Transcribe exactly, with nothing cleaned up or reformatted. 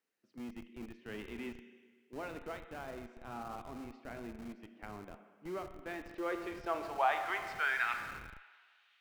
music industry. It is one of the great days uh, on the Australian music calendar. New Rock Advanced Joy, two songs away, Grin Spooner.